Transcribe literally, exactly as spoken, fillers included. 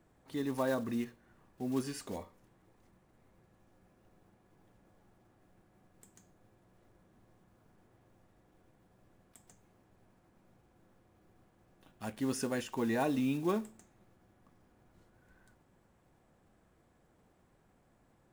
que ele vai abrir o MuseScore. Aqui você vai escolher a língua.